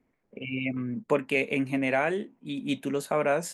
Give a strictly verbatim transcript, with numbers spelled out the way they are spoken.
Em, porque en general, y, y tú lo sabrás,